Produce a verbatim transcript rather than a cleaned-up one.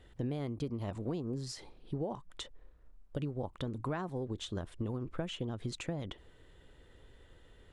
The man didn't have wings, he walked, but he walked on the gravel which left no impression of his tread.